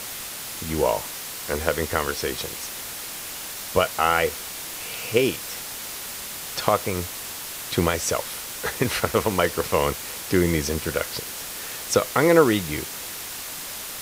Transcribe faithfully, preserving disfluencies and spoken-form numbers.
you all and having conversations. But I hate talking to myself in front of a microphone doing these introductions. So I'm going to read you